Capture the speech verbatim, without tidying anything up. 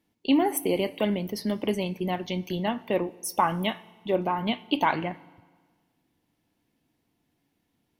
I monasteri attualmente sono presenti in Argentina, Perù, Spagna, Giordania, Italia.